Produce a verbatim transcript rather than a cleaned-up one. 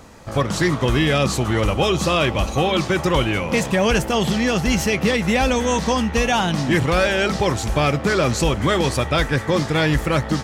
Por cinco días subió la bolsa y bajó el petróleo. Es que ahora Estados Unidos dice que hay diálogo con Teherán. Israel, por su parte, lanzó nuevos ataques contra infraestructura.